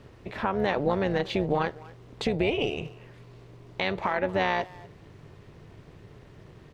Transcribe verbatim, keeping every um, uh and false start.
become that woman that you want to be. And part of that